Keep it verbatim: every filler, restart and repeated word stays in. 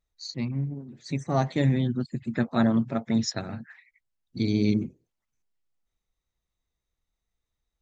Sem, sem falar que às vezes você fica parando para pensar e